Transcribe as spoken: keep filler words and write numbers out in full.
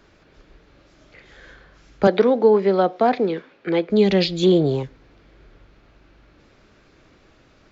Подруга увела парня на дне рождения.